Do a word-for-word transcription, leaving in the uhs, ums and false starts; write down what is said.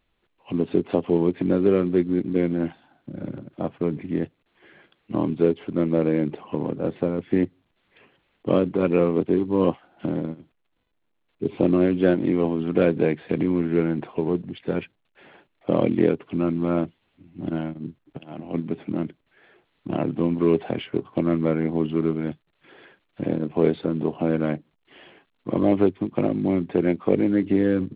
خلاصه تفاوتی ندارن بین افرادی که نامزد شدن برای انتخابات. از طرفی باید در رابطه با رسانه‌های جمعی و حضور حداکثری موجود انتخابات بیشتر فعالیت کنن و به هر حال بتونن مردم رو تشویق کنن برای حضور به پای صندوق‌های رای. و من فکر میکنم مهمترین کار اینه که